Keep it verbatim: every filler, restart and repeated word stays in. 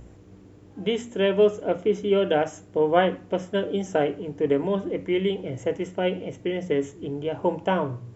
These travels aficionados provide personal insight into the most appealing and satisfying experiences in their hometown